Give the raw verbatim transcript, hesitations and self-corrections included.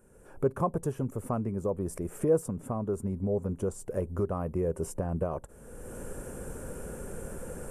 But competition for funding is obviously fierce, and founders need more than just a good idea to stand out.